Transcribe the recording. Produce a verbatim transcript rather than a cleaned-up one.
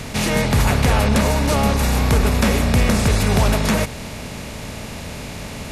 I got no love for the fakeness. If you wanna play